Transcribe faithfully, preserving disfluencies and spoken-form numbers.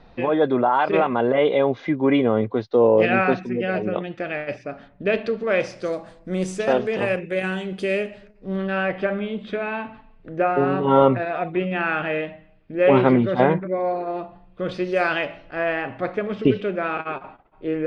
Voglio adularla, ma Sì. lei è un figurino in questo, in questo Grazie, grazie, non mi modello. interessa. Detto questo, mi Certo. servirebbe anche una camicia da Una, eh, abbinare. una Lei che camicia, cosa mi eh? può consigliare? Eh, partiamo Sì. subito da il